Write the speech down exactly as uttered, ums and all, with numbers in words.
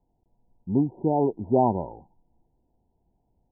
Michel Jarreau.